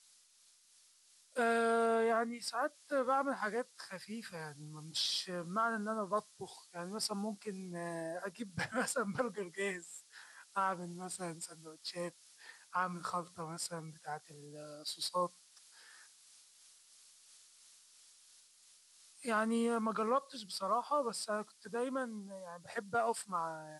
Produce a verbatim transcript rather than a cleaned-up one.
آه يعني ساعات بعمل حاجات خفيفة، يعني ما- مش معنى إن أنا بطبخ. يعني مثلا ممكن آه أجيب مثلا برجر جاهز، أعمل مثلا سندوتشات، أعمل خلطة مثلا بتاعة الصوصات. يعني ما جربتش بصراحة، بس أنا كنت دايما يعني بحب أقف مع